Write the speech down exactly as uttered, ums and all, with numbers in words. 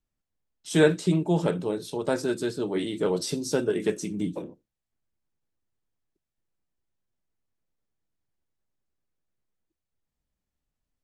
虽然听过很多人说，但是这是唯一一个我亲身的一个经历。